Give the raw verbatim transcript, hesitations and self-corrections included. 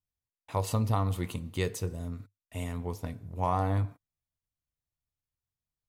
how sometimes we can get to them and we'll think, why,